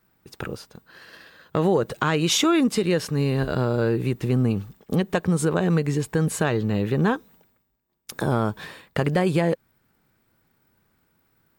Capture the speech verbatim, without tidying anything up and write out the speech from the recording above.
просто. Вот. А еще интересный э, вид вины – это так называемая экзистенциальная вина, э, когда я